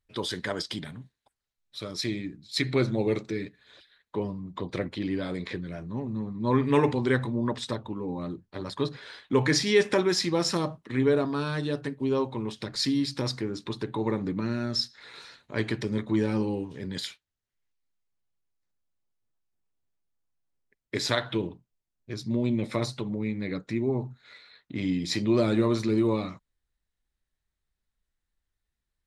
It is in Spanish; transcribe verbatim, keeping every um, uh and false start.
en cada esquina, ¿no? O sea, sí, sí puedes moverte con, con tranquilidad en general, ¿no? No, no, no lo pondría como un obstáculo a, a las cosas. Lo que sí es, tal vez si vas a Ribera Maya, ten cuidado con los taxistas que después te cobran de más. Hay que tener cuidado en eso. Exacto. Es muy nefasto, muy negativo. Y sin duda, yo a veces le digo a,